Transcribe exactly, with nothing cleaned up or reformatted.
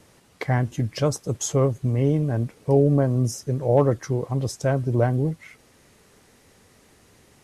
Can't you just observe mean and omens in order to understand the language?